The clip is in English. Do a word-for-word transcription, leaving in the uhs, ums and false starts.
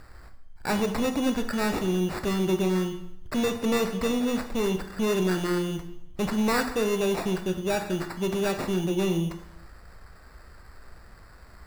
I had taken the precaution when the storm began to make the most dangerous points clear to my mind, and to mark their relations with reference to the direction of the wind.